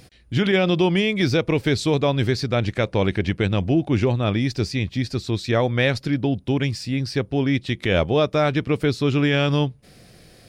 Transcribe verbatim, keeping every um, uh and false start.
Juliano Domingues é professor da Universidade Católica de Pernambuco, jornalista, cientista social, mestre e doutor em ciência política. Boa tarde, professor Juliano.